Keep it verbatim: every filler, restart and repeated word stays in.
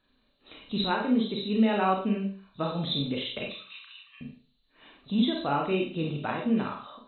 Die Frage müsste vielmehr lauten, warum sind wir stecken geblieben? Dieser Frage gehen die beiden nach